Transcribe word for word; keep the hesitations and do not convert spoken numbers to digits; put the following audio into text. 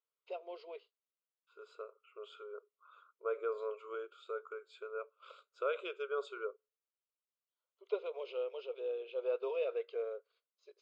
Thermo-jouet. C'est ça, je me souviens. Magasin de jouets, tout ça, collectionneur. C'est vrai qu'il était bien celui-là. Tout à fait, moi je, moi j'avais j'avais adoré avec. euh, c'est-